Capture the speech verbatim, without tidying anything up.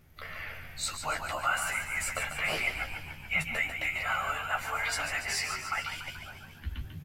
Su puerto base es Cartagena y está integrado en la Fuerza de Acción Marítima.